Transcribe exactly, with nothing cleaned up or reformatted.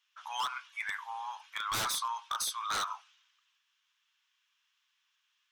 con y dejó el vaso a su lado.